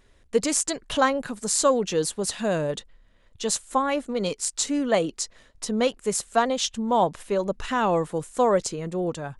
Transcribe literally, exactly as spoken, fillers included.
The distant clank of the soldiers was heard, just five minutes too late to make this vanished mob feel the power of authority and order.